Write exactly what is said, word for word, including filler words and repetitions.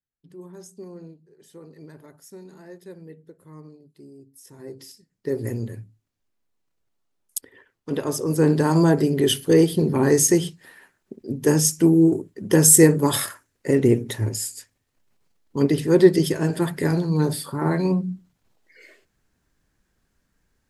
Du hast nun schon im Erwachsenenalter mitbekommen die Zeit der Wende. Und aus unseren damaligen Gesprächen weiß ich, dass du das sehr wach erlebt hast. Und ich würde dich einfach gerne mal fragen,